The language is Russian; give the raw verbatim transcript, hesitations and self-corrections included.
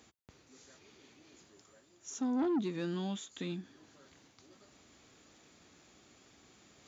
салон девяностый